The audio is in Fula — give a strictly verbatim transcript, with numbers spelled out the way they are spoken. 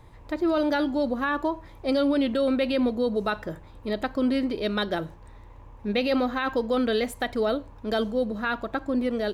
tatiwol ngal goobu haako e ngal woni dow mbege mo goobu bakka ina takkodirdi e magal mbege mo haako gondo less tatiwal ngal goobu haako takkodirgal